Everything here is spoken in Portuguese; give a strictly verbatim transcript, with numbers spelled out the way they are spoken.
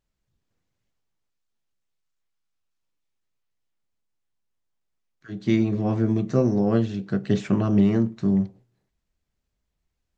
Porque envolve muita lógica, questionamento.